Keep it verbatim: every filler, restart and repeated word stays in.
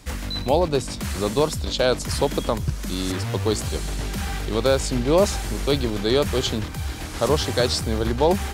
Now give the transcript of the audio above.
Молодость, задор встречаются с опытом и спокойствием. И вот этот симбиоз в итоге выдает очень хороший, качественный волейбол.